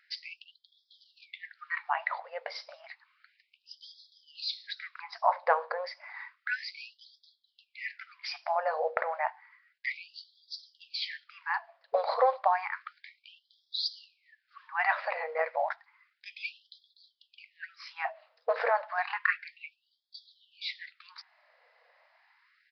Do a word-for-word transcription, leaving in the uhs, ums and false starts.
Voor een goede besteer. Stukjes afdankings. Municipale hulpbronne. Inisiatiewe om grondpaaie en nodig verhinder word. Om verantwoordelikheid in